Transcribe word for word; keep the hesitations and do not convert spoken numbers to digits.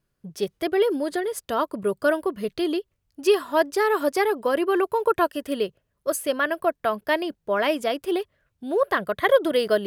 ଯେତେବେଳେ ମୁଁ ଜଣେ ଷ୍ଟକ୍ ବ୍ରୋକର୍‌ଙ୍କୁ ଭେଟିଲି, ଯିଏ ହଜାର ହଜାର ଗରିବ ଲୋକଙ୍କୁ ଠକିଥିଲେ ଓ ସେମାନଙ୍କ ଟଙ୍କା ନେଇ ପଳାଇ ଯାଇଥିଲେ, ମୁଁ ତାଙ୍କଠାରୁ ଦୂରେଇଗଲି।